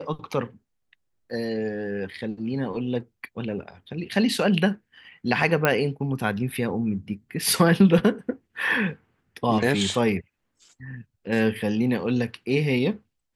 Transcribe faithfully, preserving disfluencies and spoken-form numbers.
اكتر. آه خليني اقول لك، ولا لا، خلي خلي السؤال ده لحاجه بقى ايه نكون متعادلين فيها، ام الديك السؤال ده تقع فيه. ماشي. طيب، آه خليني اقول لك ايه هي